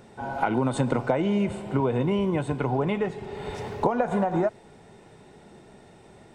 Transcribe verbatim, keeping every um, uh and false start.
Algunos centros C A I F, clubes de niños, centros juveniles, con la finalidad